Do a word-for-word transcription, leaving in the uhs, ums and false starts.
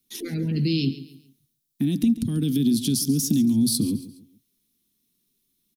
That's where I want to be. And I think part of it is just listening also.